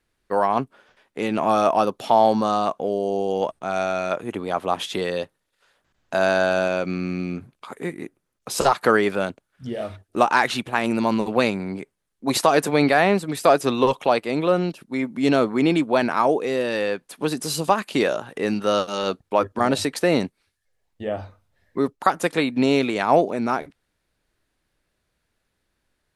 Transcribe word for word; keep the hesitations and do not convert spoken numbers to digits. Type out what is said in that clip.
Duran in uh, either Palmer or uh, who did we have last year? Um, Saka even. Yeah. Like actually playing them on the wing. We started to win games and we started to look like England. We, you know, we nearly went out. Uh, was it to Slovakia in the like round of sixteen? Yeah. We were practically nearly out in that